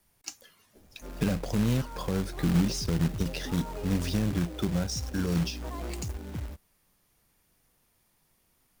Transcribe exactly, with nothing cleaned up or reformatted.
La première preuve que Wilson écrit nous vient de Thomas Lodge.